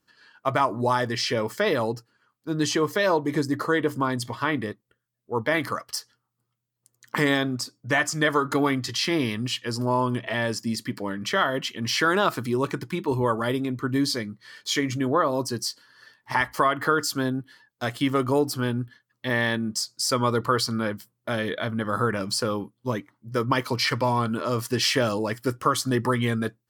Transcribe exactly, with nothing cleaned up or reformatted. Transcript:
about why the show failed, then the show failed because the creative minds behind it were bankrupt. And that's never going to change as long as these people are in charge. And sure enough, if you look at the people who are writing and producing Strange New Worlds, it's Hack Prod Kurtzman, Akiva Goldsman, and some other person I've I, I've never heard of. So like the Michael Chabon of the show, like the person they bring in that